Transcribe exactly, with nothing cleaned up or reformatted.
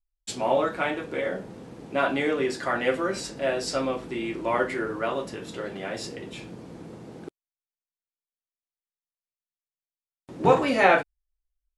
Smaller kind of bear, not nearly as carnivorous as some of the larger relatives during the Ice Age. What we have